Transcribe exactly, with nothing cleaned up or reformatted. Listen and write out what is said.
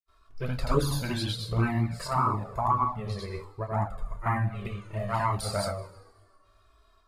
The toast finishes playing solid pop music, rap, R and B, and house.